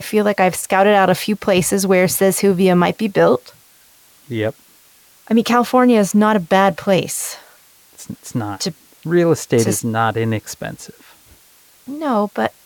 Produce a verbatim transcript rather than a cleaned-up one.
feel like I've scouted out a few places where Seshuvia might be built. Yep. I mean, California is not a bad place. It's, it's not. To, Real estate to, is not inexpensive. No, but